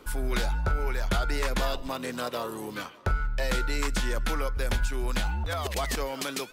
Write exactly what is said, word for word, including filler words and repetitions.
Fool ya, fool ya. I be a bad man in another room ya. Hey D J, pull up them tune ya. Watch how me look